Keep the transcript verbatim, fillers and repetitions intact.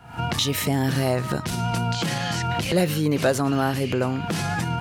J'ai fait un rêve. La vie n'est pas en noir et blanc.